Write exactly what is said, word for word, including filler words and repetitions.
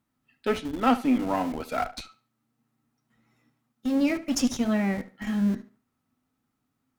There's nothing wrong with that. In your particular um,